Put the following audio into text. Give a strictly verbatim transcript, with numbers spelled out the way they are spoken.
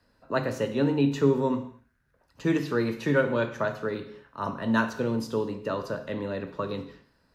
Like I said, you only need two of them, two to three. If two don't work, try three. Um, and that's going to install the Delta emulator plugin.